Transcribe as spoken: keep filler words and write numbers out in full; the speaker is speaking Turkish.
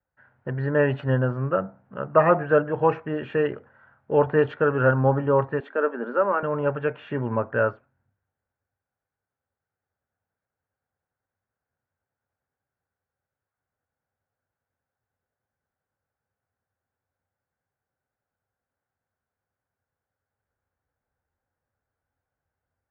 Bizim ev için en azından daha güzel bir hoş bir şey ortaya çıkarabilir. Hani mobilya ortaya çıkarabiliriz ama hani onu yapacak kişiyi bulmak lazım.